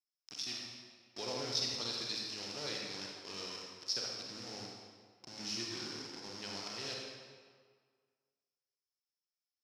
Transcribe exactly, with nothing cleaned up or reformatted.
Ou alors même s'ils prenaient cette décision-là, ils vont être euh, assez rapidement obligés de revenir en arrière.